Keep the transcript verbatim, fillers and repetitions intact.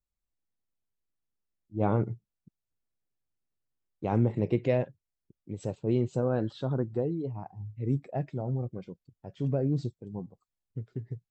يا عم يا عم احنا كده كده مسافرين سوا الشهر الجاي، ه- هريك اكل عمرك ما شفته، هتشوف بقى يوسف في المطبخ.